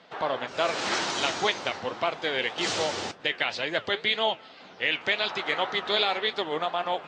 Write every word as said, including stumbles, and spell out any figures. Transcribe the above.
Para aumentar la cuenta por parte del equipo de casa. Y después vino el penalti que no pitó el árbitro por una mano